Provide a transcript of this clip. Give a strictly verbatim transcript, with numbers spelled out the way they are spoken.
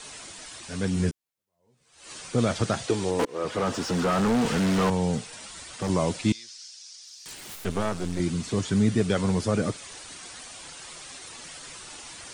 عملنا طلع فتحت له فرانسيس نغانو انه طلعوا كيف الشباب اللي من السوشيال ميديا بيعملوا مصاري اكتر